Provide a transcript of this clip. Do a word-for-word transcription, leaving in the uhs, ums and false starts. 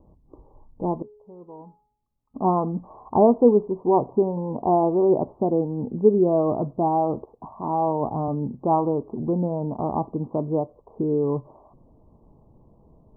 God, that's terrible. Um, I also was just watching a really upsetting video about how um, Dalit women are often subject to